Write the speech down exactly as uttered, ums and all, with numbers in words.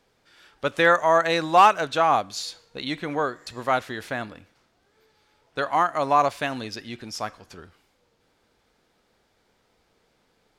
But there are a lot of jobs that you can work to provide for your family. There aren't a lot of families that you can cycle through.